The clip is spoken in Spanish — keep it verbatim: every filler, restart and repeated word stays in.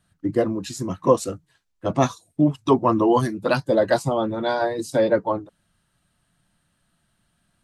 explicar muchísimas cosas. Capaz justo cuando vos entraste a la casa abandonada esa era cuando